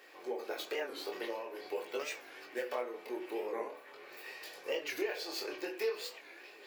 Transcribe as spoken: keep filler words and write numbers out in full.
Coloca das Pedras também é algo importante, né, para o torrão. É, diversas, temos